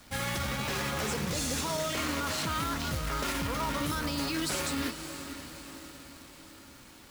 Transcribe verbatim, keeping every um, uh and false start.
There's a big hole in my heart where all the money used to